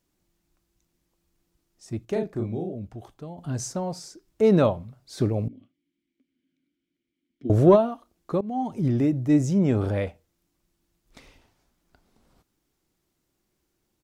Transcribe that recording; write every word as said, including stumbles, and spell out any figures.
Ces quelques mots ont pourtant un sens énorme, selon moi. Pour voir comment il les désignerait.